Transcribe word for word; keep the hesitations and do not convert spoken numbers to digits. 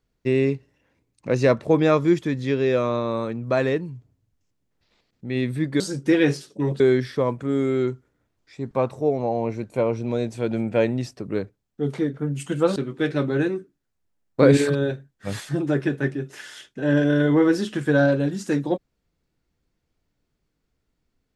Et vas-y, à première vue, je te dirais un- une baleine. Mais vu que C'est terrestre, contre. euh, je suis un peu. Je sais pas trop, on va- je vais te faire, je vais demander de, faire- de me faire une liste, s'il te plaît. Ok, comme- parce que de toute façon, ça peut pas être la baleine. Ouais, Mais je... euh, ouais. t'inquiète, t'inquiète. Euh, ouais, vas-y, je te fais la, la liste avec grand.